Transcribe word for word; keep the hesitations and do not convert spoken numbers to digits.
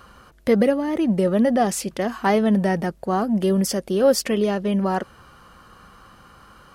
පෙබරවාරි දෙවනදා සිට හය වෙනිදා දක්වා ගෙවුණු සතියේ ඕස්ට්‍රේලියාවෙන් වාර්තා